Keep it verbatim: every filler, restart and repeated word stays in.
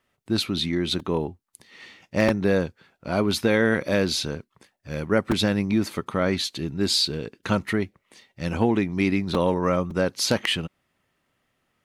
This was years ago. And uh, I was there as uh, uh, representing Youth for Christ in this uh, country and holding meetings all around that section.